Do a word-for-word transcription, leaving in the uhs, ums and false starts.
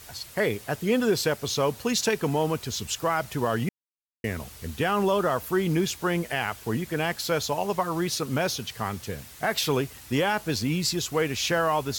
Hey, at the end of this episode, please take a moment to subscribe to our YouTube channel and download our free NewSpring app where you can access all of our recent message content. Actually, the app is the easiest way to share all this